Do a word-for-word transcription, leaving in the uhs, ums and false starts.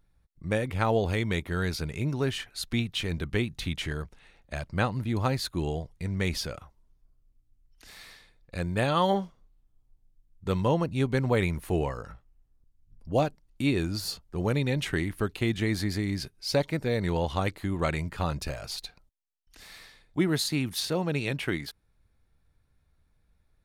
Meg Howell-Haymaker is an English, speech, and debate teacher at Mountain View High School in Mesa. And now, the moment you've been waiting for. What is the winning entry for K J Z Z's second annual haiku writing contest? We received so many entries.